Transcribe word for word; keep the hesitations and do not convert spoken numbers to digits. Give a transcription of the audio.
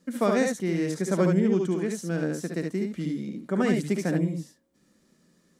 Le forêt, est-ce que, est-ce que ça va nuire au tourisme cet été? Puis comment éviter que ça nuise?